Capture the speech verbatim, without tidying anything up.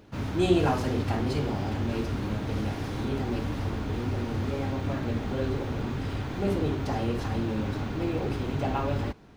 นี่เราสนิทกันไม่ใช่หรอทำไมถึงเป็นแบบนี้ทำไมถึงทำแบบนี้มันแย่มากๆเลยผมเลยผมไม่สนิทใจใครเลยครับไม่โอเคที่จะเล่าให้ใคร